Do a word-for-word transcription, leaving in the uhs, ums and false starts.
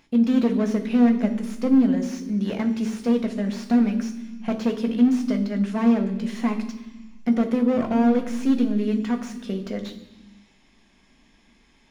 Indeed, it was apparent that the stimulus, in the empty state of their stomachs, had taken instant and violent effect, and that they were all exceedingly intoxicated.